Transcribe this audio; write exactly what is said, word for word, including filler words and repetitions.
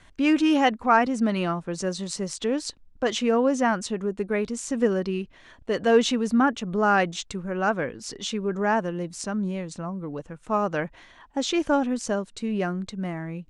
Beauty had quite as many offers as her sisters, but she always answered with the greatest civility that though she was much obliged to her lovers, she would rather live some years longer with her father, as she thought herself too young to marry.